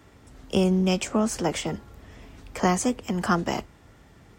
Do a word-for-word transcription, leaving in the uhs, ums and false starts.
in natural selection, classic and combat.